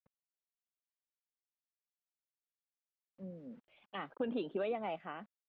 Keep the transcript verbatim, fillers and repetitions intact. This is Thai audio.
อืม อะ คุณหญิงคิดว่ายังไงคะ?